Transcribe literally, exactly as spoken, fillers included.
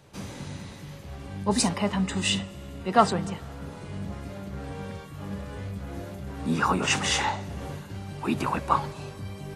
我不想开他们出事，别告诉人家。以后有什么事，我一定会帮你。